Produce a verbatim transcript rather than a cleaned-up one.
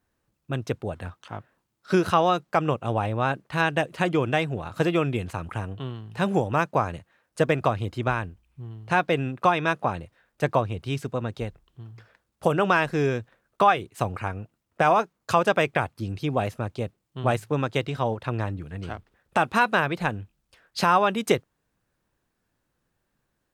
มันเจ็บปวดนะครับคือเขาอ่ะกำหนดเอาไว้ว่าถ้าถ้าโยนได้หัวเขาจะโยนเหรียญสามครั้งถ้าหัวมากกว่าเนี่ยจะเป็นก่อเหตุที่บ้านถ้าเป็นก้อยมากกว่าเนี่ยจะก่อเหตุที่ซูเปอร์มาร์เก็ตผลออกมาคือก้อยสองครั้งแปลว่าเขาจะไปกราดยิงที่ไวส์มาร์เก็ตไวส์ซูเปอร์มาร์เก็ตที่เขาทำงานอยู่นั่นเองตัดภาพมาไม่ทันเช้าวันที่เจ็ด